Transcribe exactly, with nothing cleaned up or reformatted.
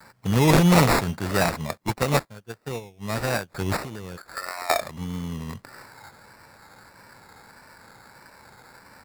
но уже меньше энтузиазма. И, конечно, это все умножается, усиливается